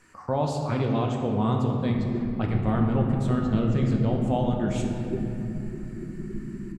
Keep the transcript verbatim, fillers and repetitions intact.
cross ideological lines on things like environmental concerns and other things that don't fall under